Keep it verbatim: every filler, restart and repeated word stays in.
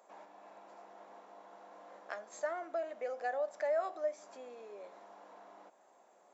ансамбль Белгородской области.